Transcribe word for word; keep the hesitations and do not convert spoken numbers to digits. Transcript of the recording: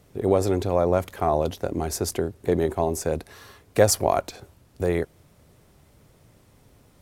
It wasn't until I left college that my sister gave me a call and said, guess what? They